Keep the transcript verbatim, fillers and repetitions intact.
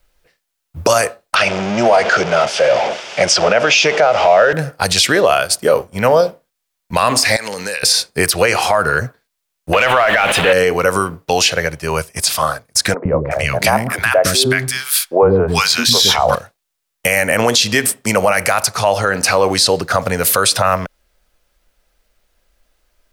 But I knew I could not fail. And so whenever shit got hard, I just realized, yo, you know what? Mom's handling this. It's way harder. Whatever I got today, whatever bullshit I got to deal with, it's fine. It's going to be okay. Be okay. And that perspective was a, was a superpower. And, and when she did, you know, when I got to call her and tell her we sold the company the first time,